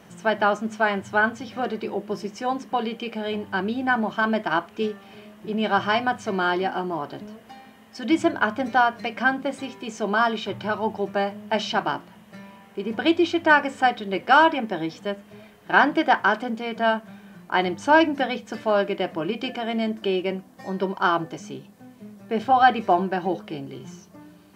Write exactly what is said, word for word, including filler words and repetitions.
zweitausendzweiundzwanzig wurde die Oppositionspolitikerin Amina Mohamed Abdi in ihrer Heimat Somalia ermordet. Zu diesem Attentat bekannte sich die somalische Terrorgruppe Al-Shabaab. Wie die britische Tageszeitung The Guardian berichtet, rannte der Attentäter einem Zeugenbericht zufolge der Politikerin entgegen und umarmte sie, bevor er die Bombe hochgehen ließ.